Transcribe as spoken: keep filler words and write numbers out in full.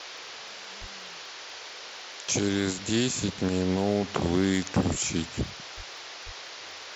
через десять минут выключить